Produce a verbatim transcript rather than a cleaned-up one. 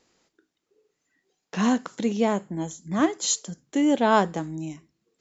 как приятно знать что ты рада мне